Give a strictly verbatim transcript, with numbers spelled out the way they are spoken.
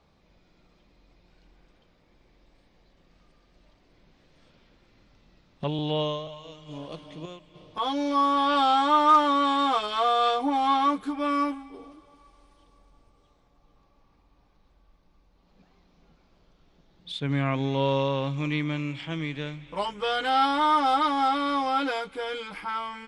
الله أكبر الله أكبر. سمع الله لمن حمده. ربنا ولك الحمد.